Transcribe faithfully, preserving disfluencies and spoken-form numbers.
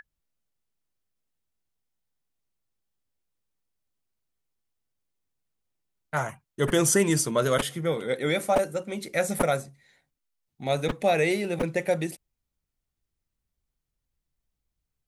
Ah, eu pensei nisso, mas eu acho que, meu, eu eu ia falar exatamente essa frase. Mas eu parei, levantei a cabeça.